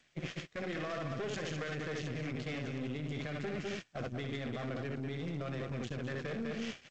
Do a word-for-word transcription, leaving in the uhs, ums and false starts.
Come to your live first station radio station here in Cairns in the Yinka country at the B B M Bummer River meeting, ninety-eight point seven F M.